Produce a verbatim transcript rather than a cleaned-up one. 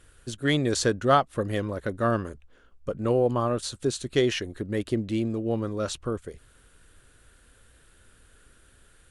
His greenness had dropped from him like a garment, but no amount of sophistication could make him deem the woman less perfect.